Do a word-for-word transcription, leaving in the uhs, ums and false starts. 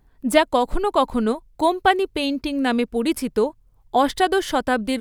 যা কখনও কখনও 'কোম্পানি পেইন্টিং' নামে পরিচিত, অষ্টাদশ শতাব্দীর